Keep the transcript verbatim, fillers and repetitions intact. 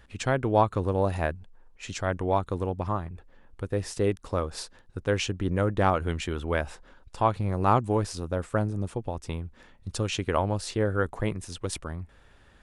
He tried to walk a little ahead. She tried to walk a little behind, but they stayed close, that there should be no doubt whom she was with, talking in loud voices of their friends on the football team, until she could almost hear her acquaintances whispering.